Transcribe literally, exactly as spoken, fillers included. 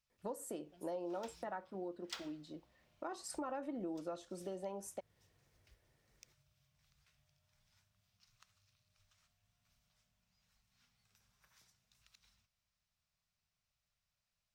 você, né? E não esperar que o outro cuide. Eu acho isso maravilhoso. Eu acho que os desenhos têm